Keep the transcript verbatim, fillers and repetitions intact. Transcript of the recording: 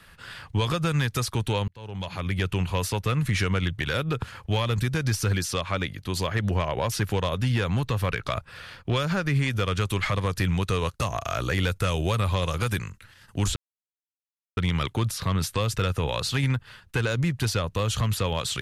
وغدا تسقط أمطار محلية خاصة في شمال البلاد وعلى امتداد السهل الساحلي تصاحبها عواصف رعدية متفرقة. وهذه درجات الحرارة المتوقعة ليلة ونهار غد: أورشليم القدس خمسة عشر ثلاثة وعشرين، تل أبيب تسعة عشر خمسة وعشرين.